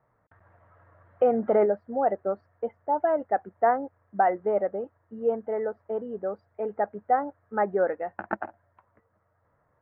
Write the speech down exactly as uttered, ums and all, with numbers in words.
Entre los muertos estaba el capitán Valverde y entre los heridos el capitán Mayorga.